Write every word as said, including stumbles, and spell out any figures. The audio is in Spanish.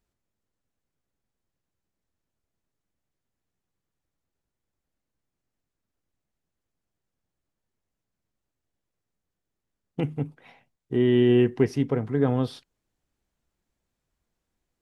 Eh, pues sí, por ejemplo, digamos,